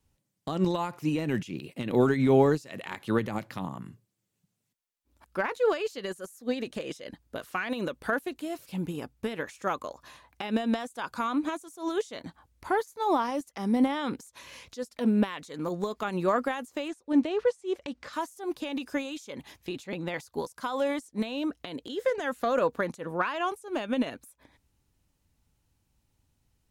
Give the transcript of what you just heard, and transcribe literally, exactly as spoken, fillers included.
Unlock the energy and order yours at Acura dot com. Graduation is a sweet occasion, but finding the perfect gift can be a bitter struggle. M M S dot com has a solution. Personalized M and M's. Just imagine the look on your grad's face when they receive a custom candy creation featuring their school's colors, name, and even their photo printed right on some M and M's.